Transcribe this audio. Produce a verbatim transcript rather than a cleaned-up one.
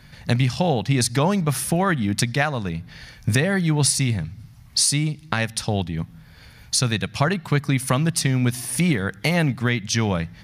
And behold, he is going before you to Galilee. There you will see him. See, I have told you." So they departed quickly from the tomb with fear and great joy,